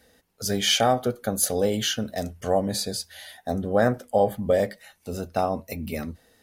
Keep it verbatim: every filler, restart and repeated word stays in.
They shouted consolation and promises and went off back to the town again.